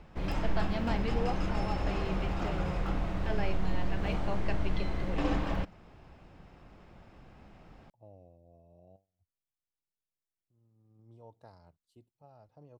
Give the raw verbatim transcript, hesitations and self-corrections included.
แต่ตอนนี้ใหม่ไม่รู้ว่าเขาไปไปเจออะไรมาทำให้เขากลับไปเก็บตัวอีกอ๋อมีโอกาสคิดว่าถ้ามีโอ